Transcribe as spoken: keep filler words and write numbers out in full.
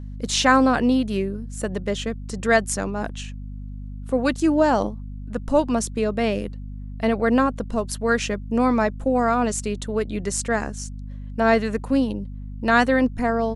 "It shall not need you," said the bishop, "to dread so much. For wit you well, the Pope must be obeyed, and it were not the Pope's worship, nor my poor honesty to wit you distressed, neither the Queen, neither in peril,